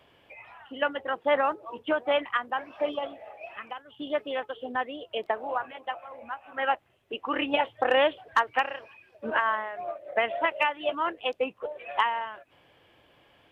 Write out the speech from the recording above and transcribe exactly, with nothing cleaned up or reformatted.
kilometro zeron, itxoten Andaluziari, Andaluziatik datozenari, eta gu hemen dago emakume bat ikurriñaz prez, alkar, bersaka diemon, eta